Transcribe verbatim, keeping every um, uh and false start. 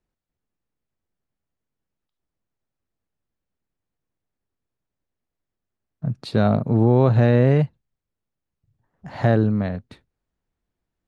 अच्छा, वो है हेलमेट।